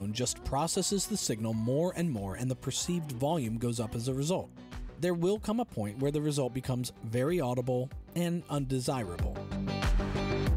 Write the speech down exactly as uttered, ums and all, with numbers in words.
just processes the signal more and more, and the perceived volume goes up as a result. There will come a point where the result becomes very audible and undesirable.